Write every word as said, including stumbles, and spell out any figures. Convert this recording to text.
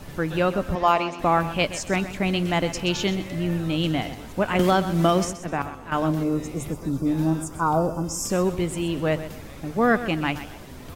For yoga, Pilates, bar, HIIT, strength training, meditation, you name it. What I love most about Alo Moves is the convenience. I am so busy with my work and my